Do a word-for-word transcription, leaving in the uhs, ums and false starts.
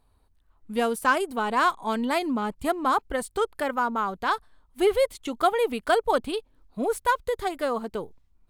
વ્યવસાય દ્વારા ઓનલાઈન માધ્યમમાં પ્રસ્તુત કરવામાં આવતા વિવિધ ચૂકવણી વિકલ્પોથી હું સ્તબ્ધ થઈ ગયો હતો.